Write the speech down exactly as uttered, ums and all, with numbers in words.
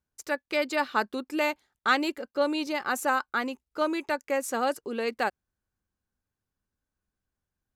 टक्के जे हातूंतले आनीक कमी जे आसा आनीक कमी टक्के सहज उलयतात